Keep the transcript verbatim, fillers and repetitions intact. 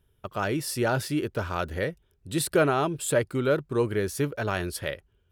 علاقائی سیاسی اتحاد ہے جس کا نام سیکولر پروگریسو الائنس ہے۔